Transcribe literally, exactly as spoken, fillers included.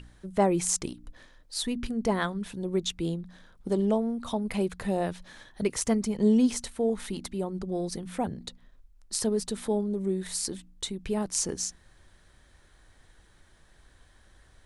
very steep, sweeping down from the ridge beam with a long concave curve and extending at least four feet beyond the walls in front, so as to form the roofs of two piazzas.